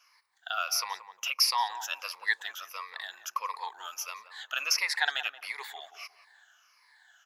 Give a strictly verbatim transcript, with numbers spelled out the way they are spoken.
Uh, someone takes songs and does weird things with them and quote-unquote ruins them, but in this case kind of made it beautiful.